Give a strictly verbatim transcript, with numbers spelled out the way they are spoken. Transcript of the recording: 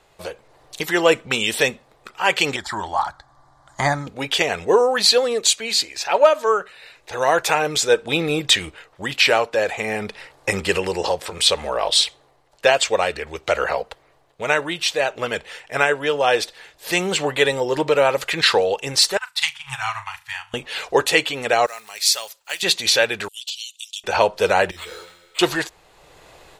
it. If you're like me, you think, I can get through a lot. And we can. We're a resilient species. However, there are times that we need to reach out that hand and get a little help from somewhere else. That's what I did with BetterHelp. When I reached that limit and I realized things were getting a little bit out of control, instead of taking it out on my family or taking it out on myself, I just decided to reach out and get the help that I deserve. So if you're